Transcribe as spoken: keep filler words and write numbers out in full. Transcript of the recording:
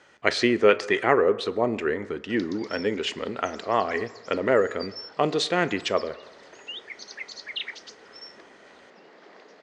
I see that the Arabs are wondering that you, an Englishman, and I, an American, understand each other.